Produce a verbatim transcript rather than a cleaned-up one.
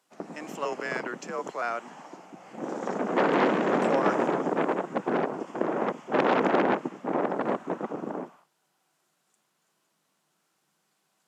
inflow band or tail cloud.